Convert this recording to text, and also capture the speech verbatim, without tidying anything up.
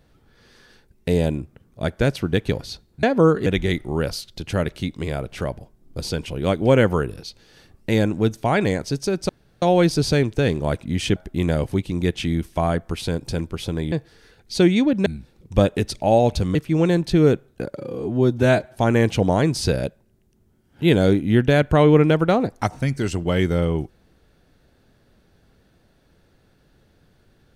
And like, that's ridiculous. Never mitigate risk to try to keep me out of trouble, essentially, like whatever it is. And with finance, it's it's always the same thing. Like, you should, you know, if we can get you five percent, ten percent a year, so you would know, but it's all to, if you went into it uh, with that financial mindset, you know, your dad probably would have never done it. I think there's a way, though.